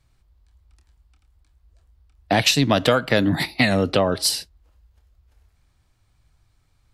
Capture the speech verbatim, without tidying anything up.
Actually, my dart gun ran out of darts.